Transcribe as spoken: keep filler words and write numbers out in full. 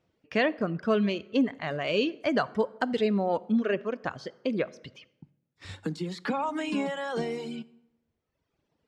con Call Me in L A e dopo avremo un reportage e gli ospiti. Just call me in L A